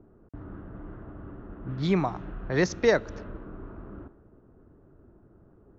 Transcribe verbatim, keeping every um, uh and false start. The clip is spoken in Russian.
Дима, респект.